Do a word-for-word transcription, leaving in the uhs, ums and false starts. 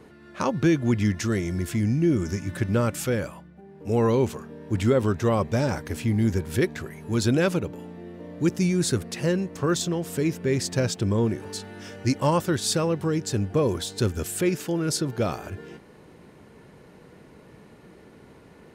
How big would you dream if you knew that you could not fail? Moreover, would you ever draw back if you knew that victory was inevitable? With the use of ten personal faith-based testimonials, the author celebrates and boasts of the faithfulness of God